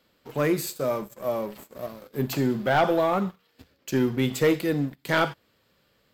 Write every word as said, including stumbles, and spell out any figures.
place of, of uh, into Babylon to be taken captive.